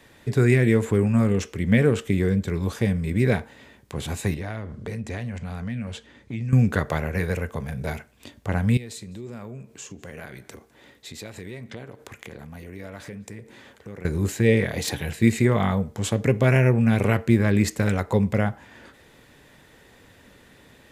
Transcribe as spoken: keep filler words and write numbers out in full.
El diario fue uno de los primeros que yo introduje en mi vida, pues hace ya veinte años nada menos, y nunca pararé de recomendar. Para mí es sin duda un super hábito. Si se hace bien, claro, porque la mayoría de la gente lo reduce a ese ejercicio, a, pues a preparar una rápida lista de la compra